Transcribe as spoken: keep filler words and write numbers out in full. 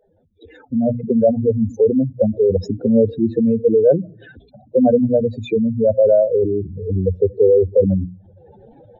Una vez que tengamos los informes, tanto de la C I C como del Servicio Médico Legal, tomaremos las decisiones ya para el, el efecto de formalidad.